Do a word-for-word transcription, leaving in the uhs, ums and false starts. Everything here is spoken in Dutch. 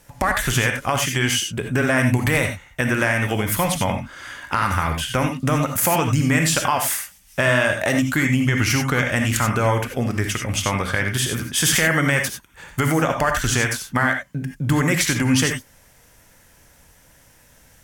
apart gezet als je dus de, de lijn Baudet en de lijn Robin Fransman aanhoudt. Dan, dan vallen die mensen af uh, en die kun je niet meer bezoeken en die gaan dood onder dit soort omstandigheden. Dus ze schermen met, we worden apart gezet, maar door niks te doen zet